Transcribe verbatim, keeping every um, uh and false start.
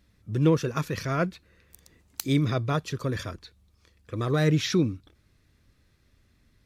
בנו של אף אחד עם הבת של כל אחד. כלומר, לא היה רישום.